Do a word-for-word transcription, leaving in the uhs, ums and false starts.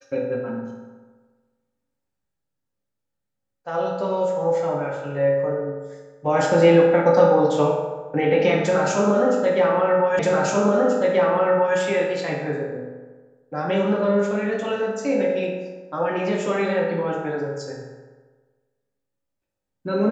দেখতে পান। তাহলে তো সমস্যা হবে আসলে এখন। বয়স্ক যে লোকটার কথা বলছো, মানে এটা কি একজন আসল মানুষ নাকি আমার বয়স একজন আসল মানুষ নাকি আমার বয়সী আর কি ষাট হয়ে যাবে? না আমি অন্য কারোর শরীরে চলে যাচ্ছি নাকি আমার নিজের শরীরে আর কি বয়স বেড়ে যাচ্ছে? না